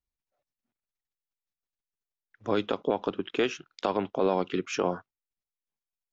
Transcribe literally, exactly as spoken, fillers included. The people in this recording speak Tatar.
Байтак вакыт үткәч, тагын калага килеп чыга.